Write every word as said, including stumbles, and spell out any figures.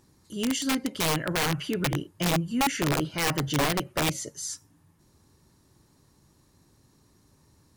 usually begin around puberty and usually have a genetic basis.